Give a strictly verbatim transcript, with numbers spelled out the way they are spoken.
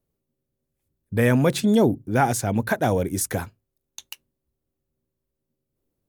Da yammacin yau za a samu kaɗawar iska.